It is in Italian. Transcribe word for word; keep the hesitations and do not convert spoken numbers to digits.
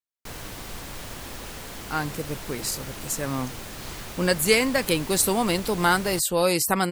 Anche per questo, perché siamo un'azienda che in questo momento manda i suoi, sta mandando